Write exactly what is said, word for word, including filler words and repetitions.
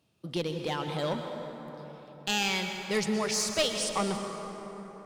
getting downhill, and there's more space on the